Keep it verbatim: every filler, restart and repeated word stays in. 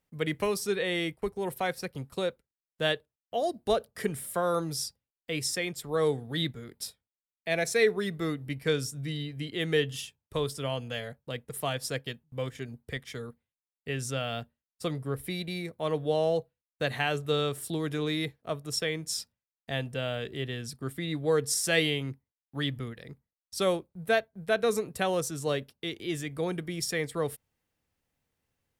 but he posted a quick little five second clip that all but confirms a Saints Row reboot. And I say reboot because the the image posted on there, like the five second motion picture, is uh some graffiti on a wall that has the fleur-de-lis of the Saints, and uh, it is graffiti words saying rebooting. So that that doesn't tell us is like, is it going to be Saints Row